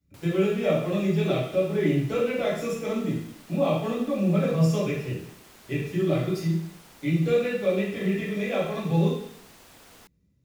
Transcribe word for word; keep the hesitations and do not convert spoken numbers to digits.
ଯେତେବେଳେ ବି ଆପଣ ନିଜ ଲାପଟପରେ इंटरनेट एक्सेस କରନ୍ତି ମୁଁ ଆପଣଙ୍କ ମୁହଁରେ ହସ ଦେଖେ ଏଥିରୁ ଲାଗୁଛି इंटरनेट कनेक्टिविटी को नहीं आपण बहुत